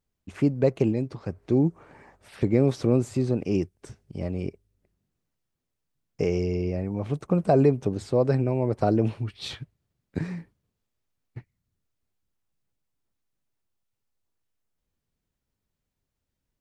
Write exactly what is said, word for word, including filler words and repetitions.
الفيدباك اللي انتوا خدتوه في جيم اوف ثرونز سيزون تمانية يعني. إيه يعني المفروض تكونوا اتعلمتوا، بس واضح ان هم ما اتعلموش.